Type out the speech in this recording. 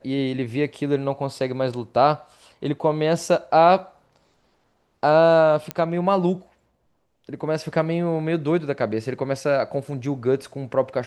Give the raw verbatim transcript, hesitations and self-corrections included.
e ele vê aquilo, ele não consegue mais lutar, ele começa a, a ficar meio maluco. Ele começa a ficar meio, meio doido da cabeça. Ele começa a confundir o Guts com o próprio